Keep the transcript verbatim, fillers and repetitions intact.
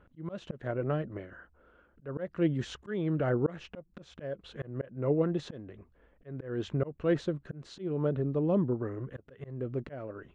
You must have had a nightmare. Directly you screamed, I rushed up the steps and met no one descending, and there is no place of concealment in the lumber room at the end of the gallery.